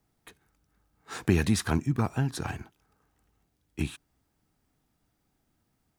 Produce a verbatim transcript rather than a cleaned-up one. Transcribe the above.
Beatrice kann überall sein. Ich